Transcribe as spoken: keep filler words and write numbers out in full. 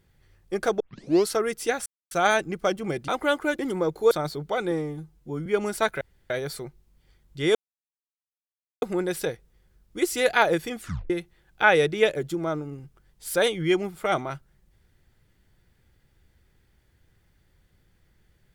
nka wo sɔre tia saa nipa dwumadi ankorankora de nnwumakuo sanso bɔne wɔ wiem nsakraeɛ so deɛ hu ne sɛ wisie a efimfie a yɛde yɛ adwuma no sɛn wiem mframa